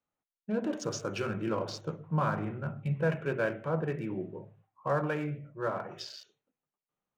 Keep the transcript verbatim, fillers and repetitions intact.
Nella terza stagione di Lost, Marin interpreta il padre di Hugo, Hurley Rice.